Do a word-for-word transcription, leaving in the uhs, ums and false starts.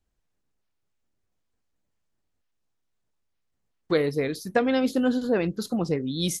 Puede ser. Usted también ha visto en esos eventos como se viste